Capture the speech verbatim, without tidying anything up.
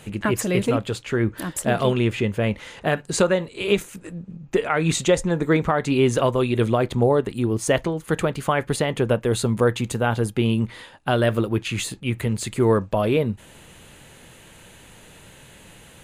It, it's, it's not just true uh, only of Sinn Féin. Um, so then, if are you suggesting that the Green Party is, although you'd have liked more, that you will settle for twenty-five percent, or that there's some virtue to that as being a level at which you you can secure buy-in?